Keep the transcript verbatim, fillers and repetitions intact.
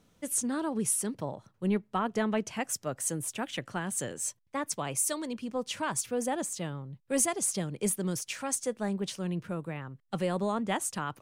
It's not always simple when you're bogged down by textbooks and structure classes. That's why so many people trust Rosetta Stone. Rosetta Stone is the most trusted language learning program, available on desktop